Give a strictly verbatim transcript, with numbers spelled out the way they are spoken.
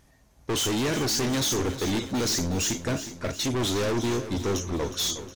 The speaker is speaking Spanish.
Poseía reseñas sobre películas y música, archivos de audio y dos blogs.